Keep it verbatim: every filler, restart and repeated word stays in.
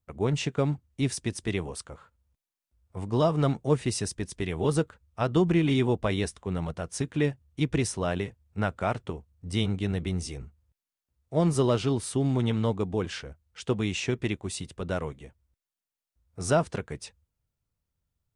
гонщиком и в спецперевозках. В главном офисе спецперевозок одобрили его поездку на мотоцикле и прислали на карту деньги на бензин. Он заложил сумму немного больше, чтобы еще перекусить по дороге. Завтракать